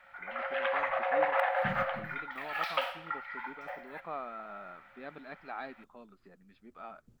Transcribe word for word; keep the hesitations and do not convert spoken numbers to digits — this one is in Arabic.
لان في مطاعم كتير بيقول ان هو مطعم صيني بس بيبقى في الواقع بيعمل اكل عادي خالص، يعني مش بيبقى